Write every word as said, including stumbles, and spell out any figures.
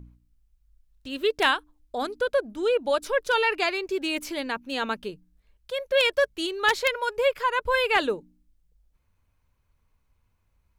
টিভিটা অন্তত দুই বছর চলার গ্যারাণ্টি দিয়েছিলেন আপনি আমাকে, কিন্তু এ তো তিন মাসের মধ্যেই খারাপ হয়ে গেল!